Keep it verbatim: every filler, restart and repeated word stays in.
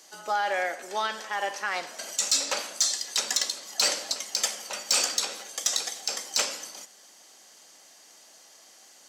butter one at a time.